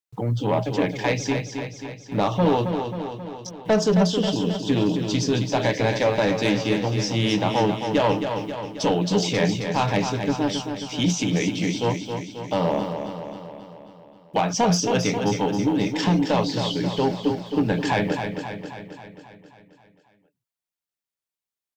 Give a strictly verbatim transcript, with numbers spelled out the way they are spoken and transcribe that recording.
工作啊，他就很开心。然后，但是他叔叔就其实大概跟他交代这些东西，然后要走之前，他还是跟他提醒了一句说，呃。晚上十二点过后，如果你看到是谁都都不能开门。